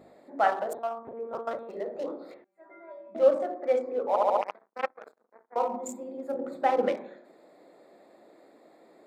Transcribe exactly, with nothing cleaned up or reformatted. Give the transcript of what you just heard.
purpose of particular thing. Joseph Priestley of the series of experiments